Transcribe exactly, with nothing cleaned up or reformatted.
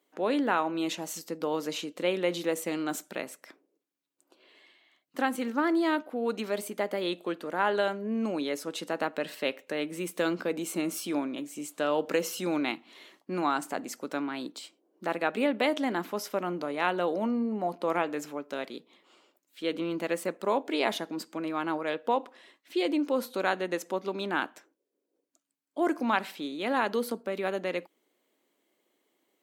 Apoi, la o mie șase sute douăzeci și trei, legile se înnăspresc. Transilvania, cu diversitatea ei culturală, nu e societatea perfectă, există încă disensiuni, există opresiune. Nu asta discutăm aici. Dar Gabriel Bethlen a fost fără îndoială un motor al dezvoltării. Fie din interese proprii, așa cum spune Ioan Aurel Pop, fie din postura de despot luminat. Oricum ar fi, el a adus o perioadă de recunoaștere